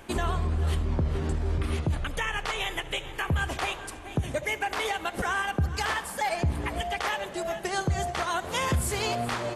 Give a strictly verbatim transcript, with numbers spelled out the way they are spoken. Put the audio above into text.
You know, I'm tired of being the victim of hate. You're ripping me of my pride, for God's sake. I look like having to fulfill this promise.